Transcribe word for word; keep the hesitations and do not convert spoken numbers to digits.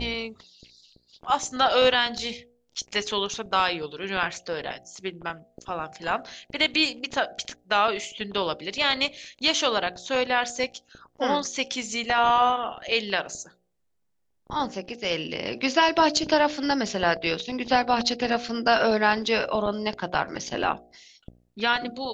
e, aslında öğrenci kitlesi olursa daha iyi olur. Üniversite öğrencisi bilmem falan filan. Bir de bir, bir, ta- bir tık daha üstünde olabilir. Yani yaş olarak söylersek Hı. on sekiz ila elli arası. on sekiz elli. Güzelbahçe tarafında mesela diyorsun. Güzelbahçe tarafında öğrenci oranı ne kadar mesela? Yani bu